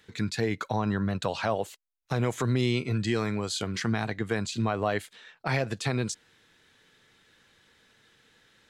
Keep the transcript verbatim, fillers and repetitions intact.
can take on your mental health. I know for me, in dealing with some traumatic events in my life, I had the tendency